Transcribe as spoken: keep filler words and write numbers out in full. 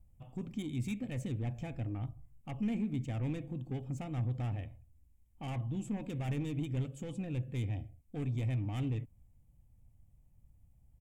खुद की इसी तरह से व्याख्या करना अपने ही विचारों में खुद को फंसाना होता है। आप दूसरों के बारे में भी गलत सोचने लगते हैं और यह मान लेते